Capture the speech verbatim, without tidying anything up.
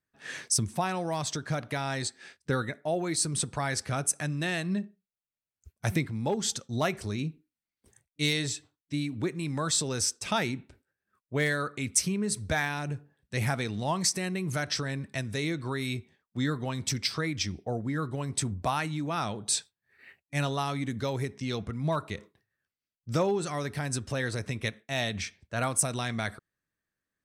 Some final roster cut guys. There are always some surprise cuts. And then I think most likely is the Whitney Mercilus type, where a team is bad, they have a long-standing veteran, and they agree, we are going to trade you, or we are going to buy you out and allow you to go hit the open market. Those are the kinds of players I think at edge that outside linebacker